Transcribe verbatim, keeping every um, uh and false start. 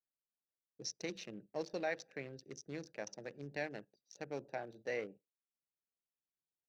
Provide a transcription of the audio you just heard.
The station also live streams its newscasts on the internet several times a day.